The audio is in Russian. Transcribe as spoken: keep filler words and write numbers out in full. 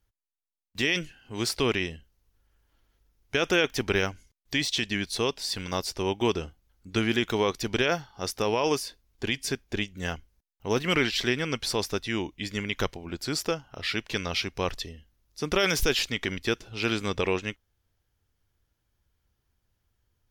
День в истории. пятое октября тысяча девятьсот семнадцатого года. До Великого Октября оставалось тридцать три дня. Владимир Ильич Ленин написал статью из дневника публициста «Ошибки нашей партии». Центральный стачечный комитет, железнодорожник.